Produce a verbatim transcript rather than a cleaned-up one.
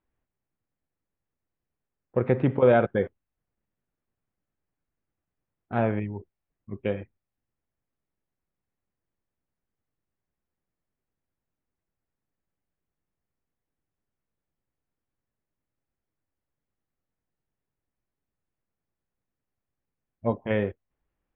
¿Por qué tipo de arte? Ah, de dibujo. Ok. Ok.